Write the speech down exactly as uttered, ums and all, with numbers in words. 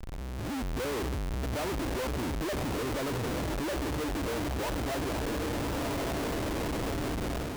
Select